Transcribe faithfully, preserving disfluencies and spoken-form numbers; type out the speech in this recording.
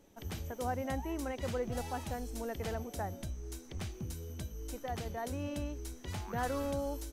Satu hari nanti mereka boleh dilepaskan semula ke dalam hutan. Kita ada Dali, Daru,